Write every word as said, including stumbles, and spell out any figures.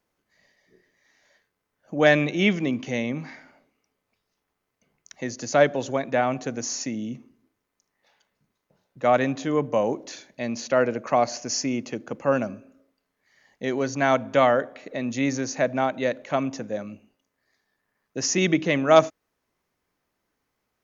When evening came, his disciples went down to the sea, got into a boat, and started across the sea to Capernaum. It was now dark, and Jesus had not yet come to them. The sea became rough